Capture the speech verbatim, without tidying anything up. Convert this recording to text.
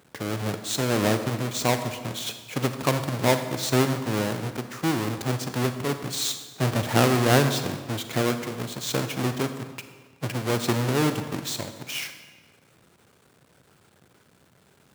to so awaken her selfishness, should have come to love the same girl with a true intensity of purpose, and that Harry Annesley, whose character was essentially different, and who was in no degree selfish,